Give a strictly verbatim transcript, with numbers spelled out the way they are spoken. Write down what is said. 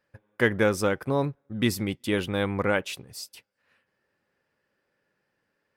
когда за окном безмятежная мрачность.